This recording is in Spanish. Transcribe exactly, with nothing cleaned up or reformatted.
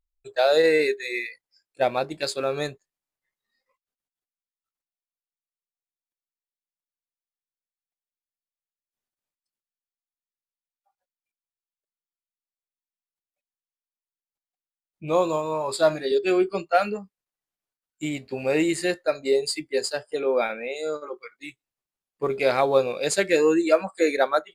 mitad de, de gramática solamente. No, no, no, o sea, mira, yo te voy contando y tú me dices también si piensas que lo gané o lo perdí. Porque, ajá, bueno, esa quedó, digamos que gramática